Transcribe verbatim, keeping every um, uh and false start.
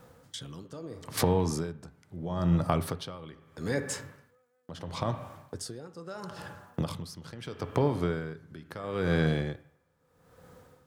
שלום תומי. פור זד וואן אלפא צ'ארלי. אמת. מה שלומך? מצוין, תודה. אנחנו שמחים שאתה פה, ובעיקר